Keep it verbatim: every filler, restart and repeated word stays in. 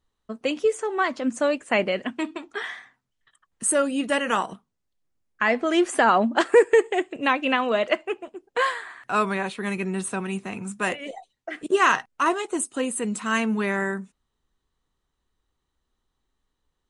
Well, thank you so much. I'm so excited. So you've done it all. I believe so. Knocking on wood. Oh my gosh, we're going to get into so many things. But yeah, I'm at this place in time where